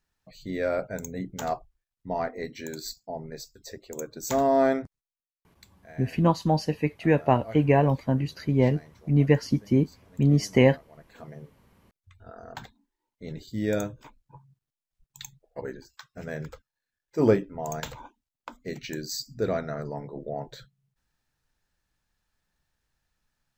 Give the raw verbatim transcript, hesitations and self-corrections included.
here and neaten up my edges on this particular design. Le financement s'effectue à part égale entre industriels, universités, ministères. Um, in here, probably just, and then delete my edges that I no longer want.